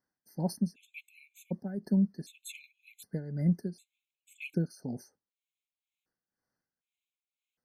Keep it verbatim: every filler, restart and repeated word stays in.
befassen sich mit der Aufarbeitung des sozialen Experimentes Friedrichshof.